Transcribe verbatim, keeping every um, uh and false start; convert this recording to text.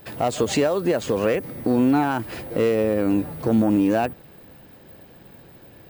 Asociados de Azorret, una eh, comunidad